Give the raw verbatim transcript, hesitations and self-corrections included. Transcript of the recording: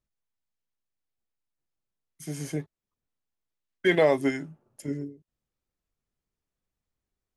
Sí, sí, sí. Sí, no, sí, sí, sí.